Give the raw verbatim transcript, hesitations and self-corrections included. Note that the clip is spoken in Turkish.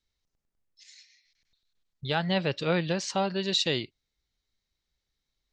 Yani evet öyle, sadece şey,